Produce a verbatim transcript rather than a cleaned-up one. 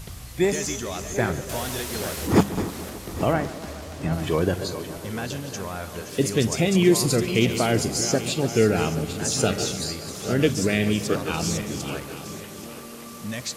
This Desi drive. Found it. Find it at your local. All right. Now enjoy the episode. Imagine a drive that it's been ten years since Arcade Fire's exceptional third album, Substance, earned a Grammy for album of the year. Next